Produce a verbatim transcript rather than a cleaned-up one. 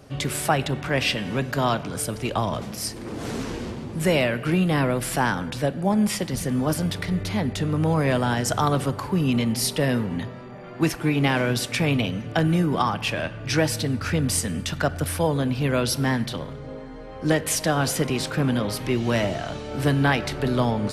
to fight oppression regardless of the odds. There, Green Arrow found that one citizen wasn't content to memorialize Oliver Queen in stone. With Green Arrow's training, a new archer, dressed in crimson, took up the fallen hero's mantle. Let Star City's criminals beware. The night belongs